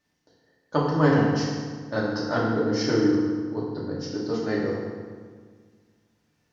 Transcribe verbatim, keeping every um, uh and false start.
Come to my ranch, and I'm gonna show you what the match that was made of.